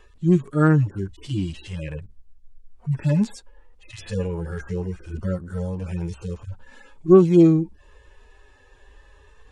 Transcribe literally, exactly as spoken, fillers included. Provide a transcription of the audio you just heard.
You've earned your tea, she added. Pence? She said over her shoulder to the dark girl behind the sofa. Will you...